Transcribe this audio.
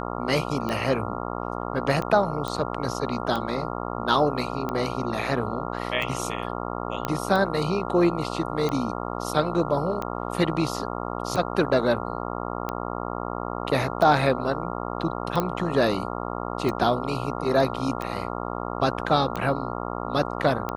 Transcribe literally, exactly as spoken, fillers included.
मैं ही लहर हूँ। मैं बहता हूँ सपन सरिता में, नाव नहीं मैं ही लहर हूँ। दिस, दिशा नहीं कोई निश्चित मेरी, संग बहूं फिर भी सख्त डगर हूँ। कहता है मन तू थम क्यों जाए, चेतावनी ही तेरा गीत है। पथ का भ्रम मत कर